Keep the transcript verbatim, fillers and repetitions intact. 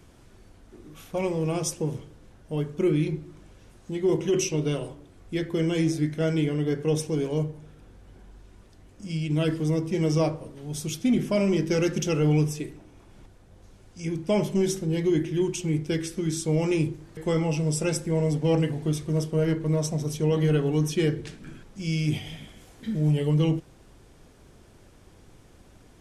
Falanov naslov, ovaj prvi, njegovo ključno delo, iako je najizvikaniji, ono ga je proslavilo i najpoznatiji na zapadu. U suštini Fanon je teoretičar revolucije. I u tom smislu njegovi ključni tekstovi su oni koje možemo sresti u onom zborniku koji se kod nas pojavio pod naslovom Sociologija revolucije i u njegovom delu